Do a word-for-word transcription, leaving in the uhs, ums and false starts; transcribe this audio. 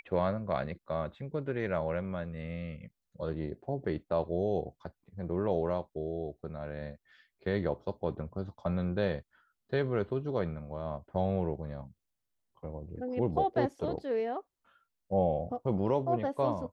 좋아하는 거 아니까 친구들이랑 오랜만에 어디 펍에 있다고 같이 그냥 놀러 오라고 그날에 계획이 없었거든. 그래서 갔는데 테이블에 소주가 있는 거야. 병으로 그냥. 그래가지고 여기 그걸 먹고 펍에 있더라고. 소주요? 어, 어, 그걸 펍에 소주 물어보니까